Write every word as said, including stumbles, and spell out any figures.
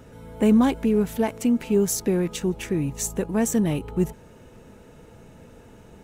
They might be reflecting pure spiritual truths that resonate with